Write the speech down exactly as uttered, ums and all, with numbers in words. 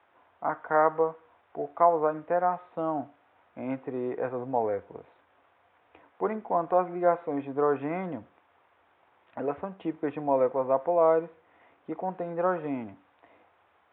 acaba por causar interação entre essas moléculas. Por enquanto, as ligações de hidrogênio elas são típicas de moléculas apolares que contêm hidrogênio.